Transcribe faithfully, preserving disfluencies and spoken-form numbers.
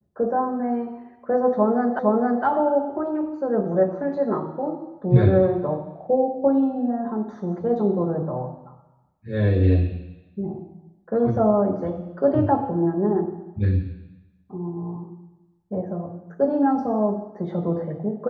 그다음에 그래서 저는 저는 따로 코인 육수를 물에 풀지는 않고 네. 물을 넣고 코인을 한 두 개 정도를 넣어요. 예, 예. 네. 그, 그래서 이제 끓이다 보면은 네. 어 그래서 끓이면서 드셔도 되고